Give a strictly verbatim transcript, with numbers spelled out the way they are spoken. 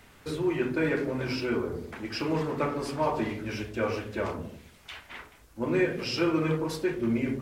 Те, як вони жили, якщо можна так назвати їхнє життя життям. Вони жили не в простих домівках,